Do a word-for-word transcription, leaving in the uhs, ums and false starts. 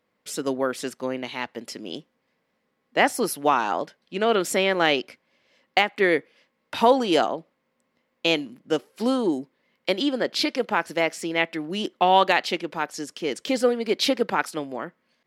of the worst is going to happen to me. That's what's wild. You know what I'm saying? Like, after polio and the flu and even the chickenpox vaccine, after we all got chickenpox as kids, kids don't even get chickenpox no more.